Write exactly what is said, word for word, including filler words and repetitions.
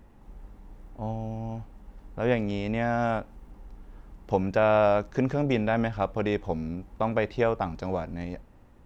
อ๋อแล้วอย่างนี้เนี่ยผมจะขึ้นเครื่องบินได้ไหมครับพอดีผมต้องไปเที่ยวต่างจังหวัดใน